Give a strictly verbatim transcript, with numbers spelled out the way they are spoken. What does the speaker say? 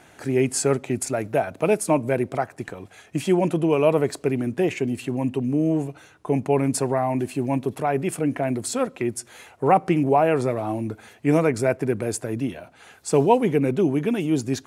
create circuits like that, but it's not very practical. If you want to do a lot of experimentation, if you want to move components around, if you want to try different kind of circuits, wrapping wires around is not exactly the best idea. So what we're going to do, we're going to use this